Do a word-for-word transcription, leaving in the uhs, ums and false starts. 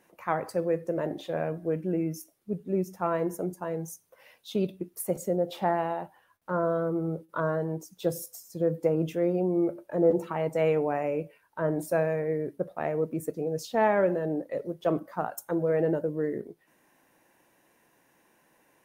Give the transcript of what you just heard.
character with dementia would lose would lose time. Sometimes she'd sit in a chair um, and just sort of daydream an entire day away. And so the player would be sitting in this chair, and then it would jump cut, and we're in another room.